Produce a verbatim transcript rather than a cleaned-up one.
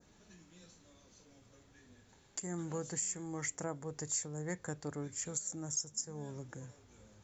кем в будущем может работать человек который учился на социолога